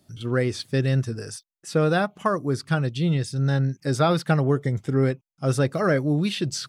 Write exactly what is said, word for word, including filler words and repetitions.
Does race fit into this? So that part was kind of genius. And then as I was kind of working through it, I was like, all right, well, we should